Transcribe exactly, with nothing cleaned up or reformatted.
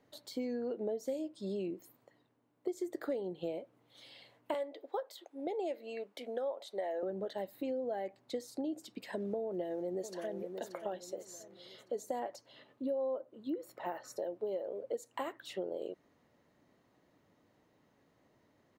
To Mosaic Youth. This is the Queen here, and what many of you do not know, and what I feel like just needs to become more known in this time, in this crisis, is that your youth pastor, Will, is actually